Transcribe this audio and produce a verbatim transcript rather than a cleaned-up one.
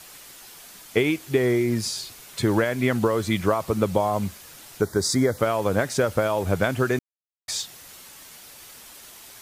Eight days to Randy Ambrosie dropping the bomb that the C F L and X F L have entered into.